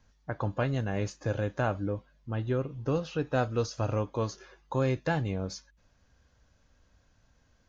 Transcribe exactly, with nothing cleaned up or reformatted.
Acompañan a este retablo mayor dos retablos barrocos coetáneos.